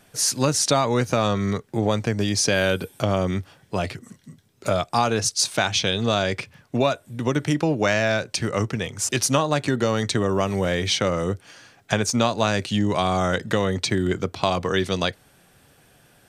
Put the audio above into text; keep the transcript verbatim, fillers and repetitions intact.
Let's start with um, one thing that you said, um, like uh, artists' fashion. Like, what what do people wear to openings? It's not like you're going to a runway show, and it's not like you are going to the pub or even like